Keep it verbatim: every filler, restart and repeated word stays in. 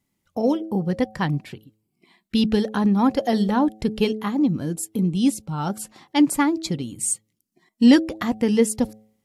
all over the country. People are not allowed to kill animals in these parks and sanctuaries. Look at the list of